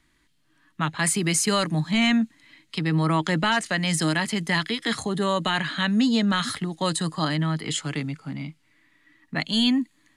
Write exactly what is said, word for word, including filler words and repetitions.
مبحثی بسیار مهم که به مراقبت و نظارت دقیق خدا بر همه مخلوقات و کائنات اشاره میکنه و این